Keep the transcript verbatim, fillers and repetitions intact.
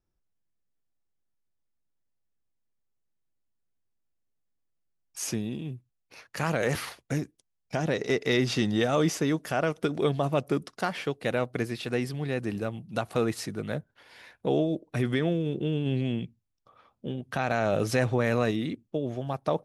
Sim. Cara, é, é- cara, é, é genial isso aí. O cara t- amava tanto o cachorro, que era o presente da ex-mulher dele, da, da falecida, né? Ou aí vem um, um, um cara Zé Ruela aí, pô, vou matar o